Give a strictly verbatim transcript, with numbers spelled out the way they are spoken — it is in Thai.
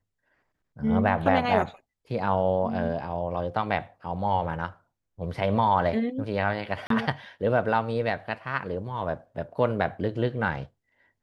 เอออืมแบบแบบแบบทำยังไงเหรอที่เอาเอออืมเอาเราจะต้องแบบเอาหม้อมาเนาะผมใช้หม้อเลยอืมบางทีเขาใช้กระทะ อืม หรือแบบเรามีแบบกระทะหรือหม้อแบบแบบก้นแบบลึกๆหน่อย